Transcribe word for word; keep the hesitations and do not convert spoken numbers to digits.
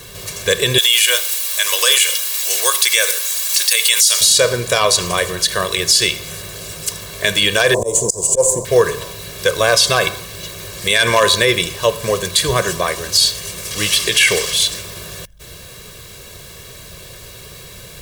that Indonesia and Malaysia will work together to take in some seven thousand migrants currently at sea. And the United Nations has just reported that last night, Myanmar's Navy helped more than two hundred migrants reach its shores.